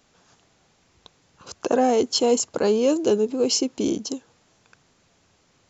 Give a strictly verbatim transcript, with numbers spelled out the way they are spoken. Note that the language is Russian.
вторая часть проезда на велосипеде